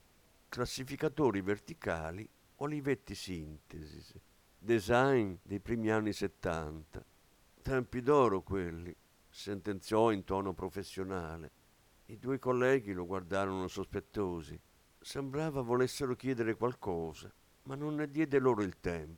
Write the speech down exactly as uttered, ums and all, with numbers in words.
classificatori verticali Olivetti Synthesis, design dei primi anni settanta. Tempi d'oro quelli, sentenziò in tono professionale. I due colleghi lo guardarono sospettosi. Sembrava volessero chiedere qualcosa, ma non ne diede loro il tempo.